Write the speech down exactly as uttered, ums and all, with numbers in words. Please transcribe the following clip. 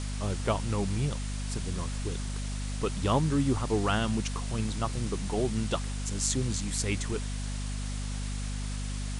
"I've got no meal," said the North Wind, "but yonder you have a ram which coins nothing but golden ducats as soon as you say to it,